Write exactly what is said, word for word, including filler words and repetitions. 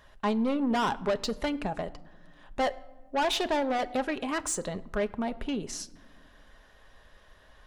I knew not what to think of it. But why should I let every accident break my peace?